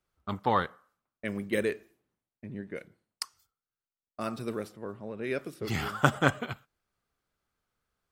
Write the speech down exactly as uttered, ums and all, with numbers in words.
I'm for it. And we get it, and you're good. On to the rest of our holiday episode. Yeah.